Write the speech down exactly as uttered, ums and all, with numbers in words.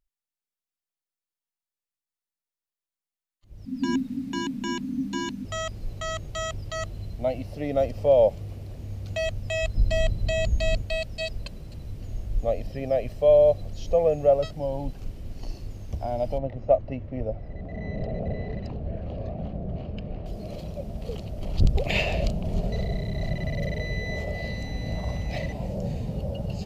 ninety-three, ninety-four. ninety-three, ninety-four, still in relic mode, and I don't think it's that deep either.